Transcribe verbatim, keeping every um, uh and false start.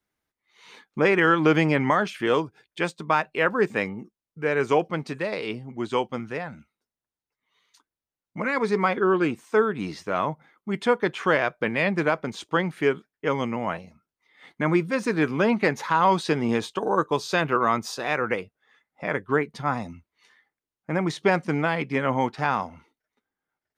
Later, living in Marshfield, just about everything that is open today was open then. When I was in my early thirties, though, we took a trip and ended up in Springfield, Illinois. Now, we visited Lincoln's house in the historical center on Saturday. Had a great time. And then we spent the night in a hotel.